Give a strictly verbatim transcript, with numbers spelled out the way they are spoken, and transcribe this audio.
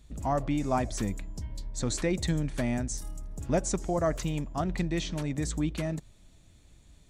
R B Leipzig. So stay tuned, fans. Let's support our team unconditionally this weekend.